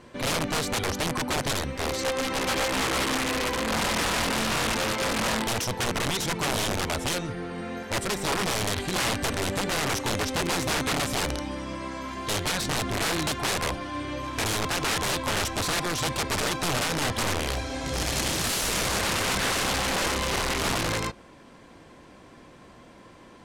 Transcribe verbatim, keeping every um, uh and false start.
Clientes de los cinco continentes. En su compromiso con la innovación, ofrece una energía alternativa a los combustibles de automoción. El gas natural licuado, orientado a vehículos pesados y que permite gran autonomía.